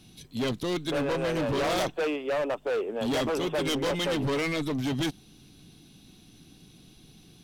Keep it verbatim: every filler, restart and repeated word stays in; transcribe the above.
Γι' αυτό την ναι, επόμενη ναι, ναι, φορά... Για όλα αυτά, για όλα αυτά, ναι. Γι' αυτό την επόμενη φορά να το ψηφίσετε.